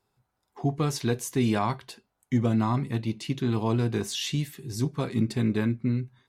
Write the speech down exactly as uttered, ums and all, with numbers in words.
Hoopers letzte Jagd übernahm er die Titelrolle des Chief Superintendenten